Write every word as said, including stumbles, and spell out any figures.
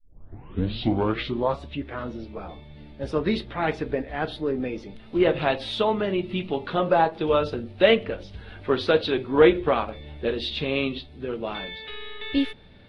She lost a few pounds as well. And so these products have been absolutely amazing. We have had so many people come back to us and thank us for such a great product that has changed their lives.